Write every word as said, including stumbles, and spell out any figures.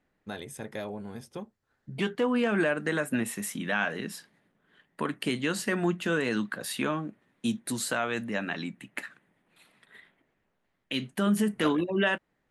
analizar cada uno de esto. Yo te voy a hablar de las necesidades porque yo sé mucho de educación y tú sabes de analítica. Entonces te voy Dale. a hablar